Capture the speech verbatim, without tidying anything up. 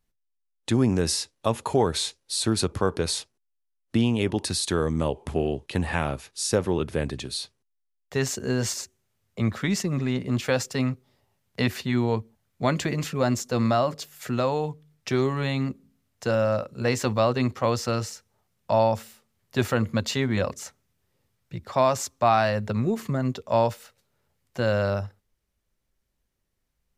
Doing this, of course, serves a purpose. Being able to stir a melt pool can have several advantages. This is increasingly interesting if you want to influence the melt flow during the laser welding process of different materials. Because by the movement of the